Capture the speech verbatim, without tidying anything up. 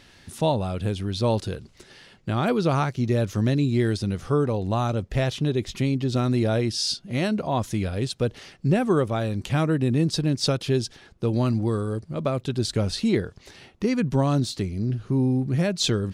fallout has resulted. Now, I was a hockey dad for many years and have heard a lot of passionate exchanges on the ice and off the ice, but never have I encountered an incident such as the one we're about to discuss here. David Braunstein, who had served